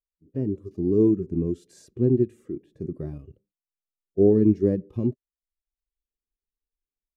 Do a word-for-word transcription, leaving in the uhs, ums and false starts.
bent with the load of the most splendid fruit to the ground. Orange-red pumpkin,